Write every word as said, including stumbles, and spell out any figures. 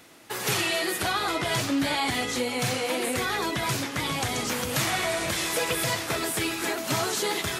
Magic. Take a sip from a secret potion.